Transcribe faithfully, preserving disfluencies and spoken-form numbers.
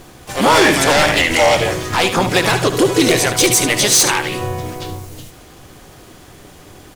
Molto bene! Hai completato tutti gli esercizi necessari.